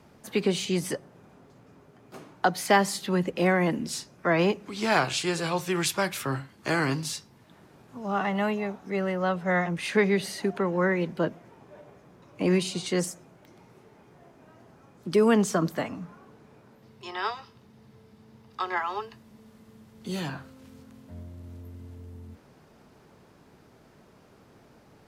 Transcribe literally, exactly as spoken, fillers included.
It's because she's obsessed with errands, right? Well, yeah, she has a healthy respect for errands. Well, I know you really love her. I'm sure you're super worried, but maybe she's just doing something. You know? On her own? Yeah.